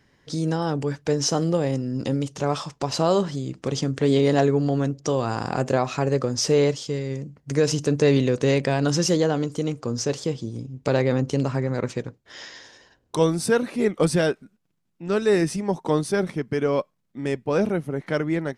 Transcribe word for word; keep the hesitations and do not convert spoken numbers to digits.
Aquí nada, pues pensando en, en mis trabajos pasados y, por ejemplo, llegué en algún momento a, a trabajar de conserje, de asistente de biblioteca. No sé si allá también tienen conserjes y para que me entiendas a qué me refiero. Conserje, o sea, no le decimos conserje, pero ¿me podés refrescar bien a